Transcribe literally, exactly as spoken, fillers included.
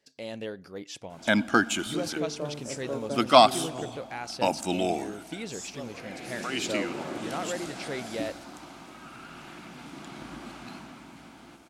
And they're a great sponsor. And purchases U S customers can trade the most the gospel crypto assets of the Lord. Fees are extremely transparent. Praise so to you. If you're not ready to trade yet,